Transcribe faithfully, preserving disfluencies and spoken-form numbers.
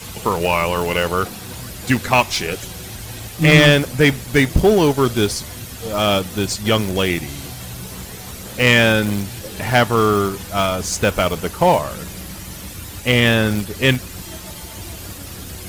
for a while or whatever, do cop shit, mm-hmm. and they they pull over this uh, this young lady and have her uh, step out of the car, and and